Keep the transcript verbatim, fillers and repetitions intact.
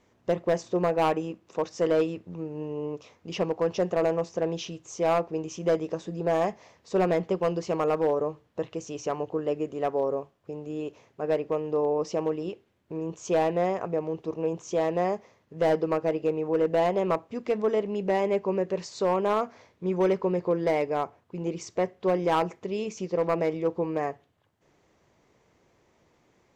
Per questo magari forse lei, mh, diciamo, concentra la nostra amicizia, quindi si dedica su di me solamente quando siamo a lavoro, perché sì, siamo colleghe di lavoro, quindi magari quando siamo lì insieme, abbiamo un turno insieme, vedo magari che mi vuole bene, ma più che volermi bene come persona, mi vuole come collega, quindi rispetto agli altri si trova meglio con me.